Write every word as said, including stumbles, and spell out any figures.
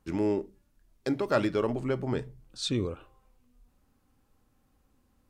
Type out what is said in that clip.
μου είναι το καλύτερο που βλέπουμε. Σίγουρα.